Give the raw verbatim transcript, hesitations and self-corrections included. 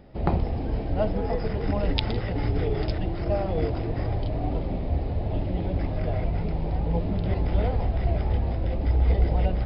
Là, je veux pas complètement lâcher parce que je sais que ça, euh,